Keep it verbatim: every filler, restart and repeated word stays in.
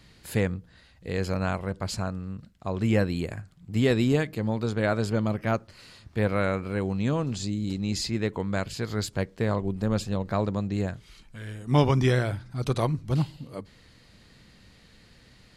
fem és anar repassant el dia a dia. Dia a dia que moltes vegades ve marcat per reunions i inici de converses respecte a algun tema. Senyor alcalde, bon dia. Eh, molt bon dia a tothom. Bueno,